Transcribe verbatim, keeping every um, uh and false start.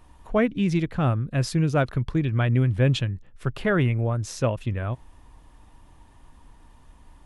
Quite easy to come as soon as I've completed my new invention for carrying one's self, you know.